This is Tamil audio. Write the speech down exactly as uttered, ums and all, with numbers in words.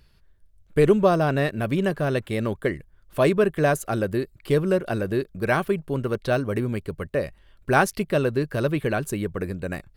பெரும்பாலான நவீனகால கேனோக்கள் ஃபைபர் கிளாஸ் அல்லது கெவ்லர் அல்லது கிராஃபைட் போன்றவற்றால் வடிவமைக்கப்பட்ட பிளாஸ்டிக் அல்லது கலவைகளால் செய்யப்படுகின்றன.